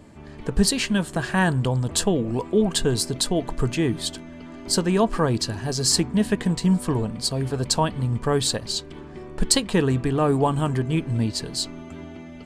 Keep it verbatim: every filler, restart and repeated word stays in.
The position of the hand on the tool alters the torque produced, so the operator has a significant influence over the tightening process, particularly below one hundred newton meters.